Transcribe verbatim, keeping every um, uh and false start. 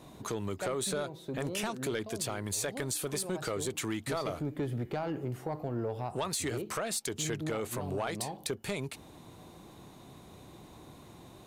mucosa and calculate the time in seconds for this mucosa to recolor. Once you have pressed, it should go from white to pink